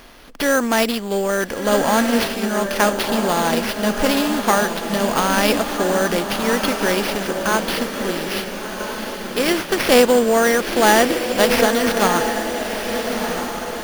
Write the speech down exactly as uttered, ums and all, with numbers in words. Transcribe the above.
Victor, mighty Lord, lo on his funeral couch he lies, no pitying heart, no eye afford a tear to grace his absent pleas. Is the sable warrior fled? Thy son is gone.